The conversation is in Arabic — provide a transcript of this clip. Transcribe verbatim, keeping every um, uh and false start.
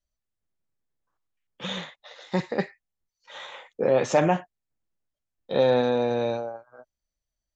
آه، سما. آه،